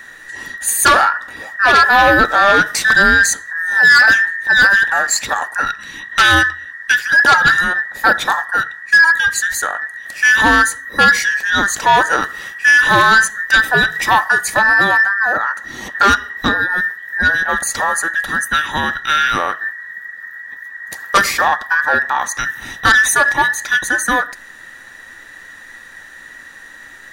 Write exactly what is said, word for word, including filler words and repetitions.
So, I would like to do some house chocolate, and if you got him for chocolate, he will give you some. He has Hershey, he has Toffee, he has different chocolates from around the world, and I really likes Toffee because they had a, uh, a shop in Boston, and he sometimes takes us out